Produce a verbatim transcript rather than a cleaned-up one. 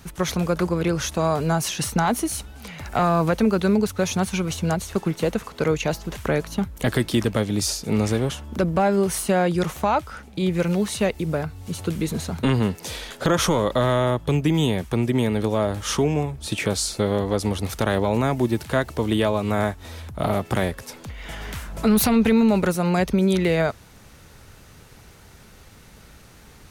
в прошлом году говорил, что нас шестнадцать. В этом году я могу сказать, что у нас уже восемнадцать факультетов, которые участвуют в проекте. А какие добавились, назовешь? Добавился юрфак и вернулся ИБ, Институт бизнеса. Угу. Хорошо. А пандемия. Пандемия навела шуму. Сейчас, возможно, вторая волна будет. Как повлияла на а, проект? Ну, самым прямым образом мы отменили